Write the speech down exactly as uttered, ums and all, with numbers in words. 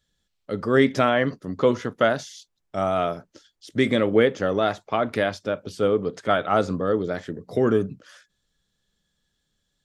a great time from Kosher Fest. Uh, speaking of which, our last podcast episode with Scott Eisenberg was actually recorded